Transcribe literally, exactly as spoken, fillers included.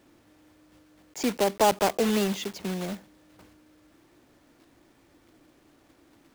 типа папа уменьшить меня